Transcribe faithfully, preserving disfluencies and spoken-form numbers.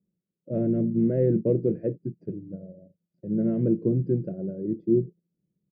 انا مايل برضو لحته ال- ان انا اعمل كونتنت على يوتيوب.